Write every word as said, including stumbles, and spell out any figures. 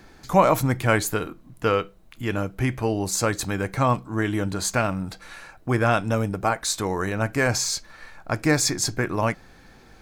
Quite often the case that, that you know, people say to me they can't really understand without knowing the backstory. And I guess, I guess it's a bit like